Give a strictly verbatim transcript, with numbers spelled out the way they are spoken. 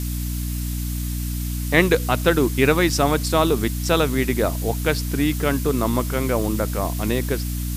and అతడు ఇరవై సంవత్సరాలు విచ్చలవిడిగా ఒక్క స్త్రీకంటూ నమ్మకంగా ఉండక అనేక